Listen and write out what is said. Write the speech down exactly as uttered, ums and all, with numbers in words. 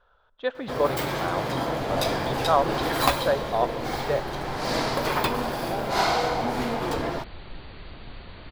Geoffrey's body was found, and Charles was saved after his death.